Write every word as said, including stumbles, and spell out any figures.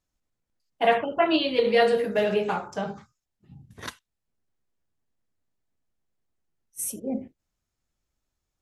E raccontami del viaggio più bello che hai fatto. Sì.